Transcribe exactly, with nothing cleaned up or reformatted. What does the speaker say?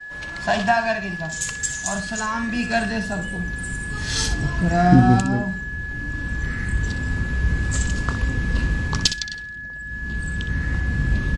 सजदा करके दिखा और सलाम भी कर दे सबको।